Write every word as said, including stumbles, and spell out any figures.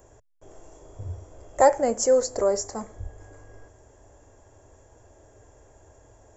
как найти устройство